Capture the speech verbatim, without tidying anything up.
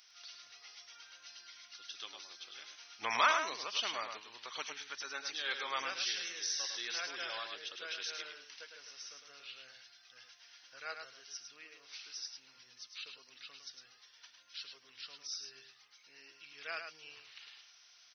To czy to ma znaczenie? No ma, no zawsze ma. To, bo to chodzi w precedencji, którego mamy dzisiaj. To jest współdziałanie przede wszystkim. Taka zasada, że Rada decyduje o wszystkim, więc przewodniczący, przewodniczący i radni